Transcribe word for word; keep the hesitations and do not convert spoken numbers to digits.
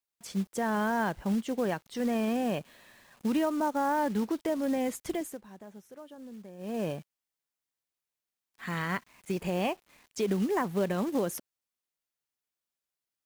진짜 병 주고 약 주네. 우리 엄마가 누구 때문에 스트레스 받아서 쓰러졌는데. Hả? Gì thế? Chị đúng là vừa đấm vừa